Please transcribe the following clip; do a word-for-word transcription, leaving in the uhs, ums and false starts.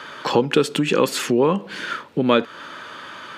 kommt das durchaus vor, um mal